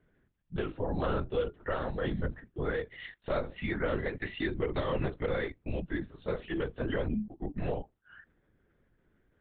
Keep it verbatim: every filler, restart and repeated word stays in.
del formato del programa y me tipo de, o sea, si realmente sí es verdad o no es verdad, y como tú dices, o sea, sí lo están llevando un poco como